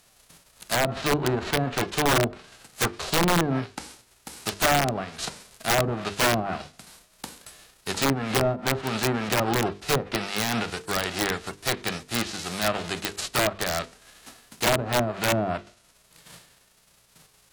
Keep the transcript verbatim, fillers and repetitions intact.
Absolutely essential tool for cleaning the filings out of the file. It's even got, this one's even got a little pick in the end of it right here for picking pieces of metal that get stuck out. Got to have that.